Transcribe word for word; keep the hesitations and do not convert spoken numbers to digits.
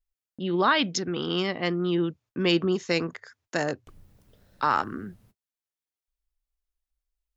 you lied to me and you made me think that um